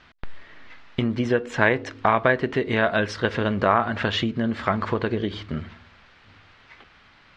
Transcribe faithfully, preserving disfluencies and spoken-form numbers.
In dieser Zeit arbeitete er als Referendar an verschiedenen Frankfurter Gerichten.